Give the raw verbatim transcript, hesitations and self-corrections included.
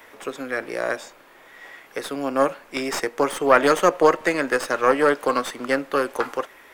Nosotros en realidad es, es un honor y dice, por su valioso aporte en el desarrollo del conocimiento del comportamiento.